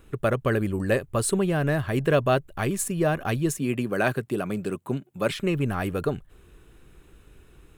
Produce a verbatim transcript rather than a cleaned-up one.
பரப்பளவில் உள்ள பசுமையான ஹைதராபாத் ஐசிஆர்ஐஎஸ்ஏடி வளாகத்தில் அமைந்திருக்கும் வர்ஷ்னேவின் ஆய்வகம்